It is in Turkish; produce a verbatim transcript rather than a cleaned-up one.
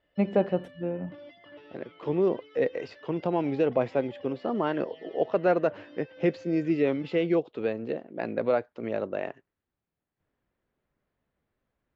Kesinlikle katılıyorum. Yani konu e, konu tamam, güzel başlangıç konusu ama hani o o kadar da e, hepsini izleyeceğim bir şey yoktu bence. Ben de bıraktım yarıda yani.